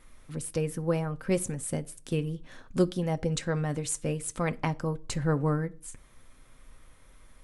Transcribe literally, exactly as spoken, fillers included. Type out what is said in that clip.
stays away on Christmas, said Kitty, looking up into her mother's face for an echo to her words.